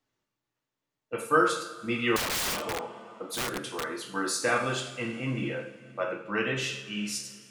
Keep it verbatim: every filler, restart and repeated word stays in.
The first meteorological observatories were established in India by the British East